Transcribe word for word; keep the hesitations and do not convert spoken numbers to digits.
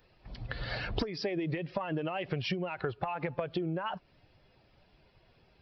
Police say they did find the knife in Schumacher's pocket, but do not